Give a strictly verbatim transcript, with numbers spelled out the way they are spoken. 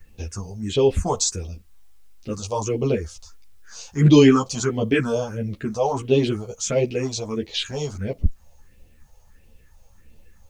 letten om jezelf voor te stellen. Dat is wel zo beleefd. Ik bedoel, je loopt hier zomaar binnen en kunt alles op deze site lezen wat ik geschreven heb.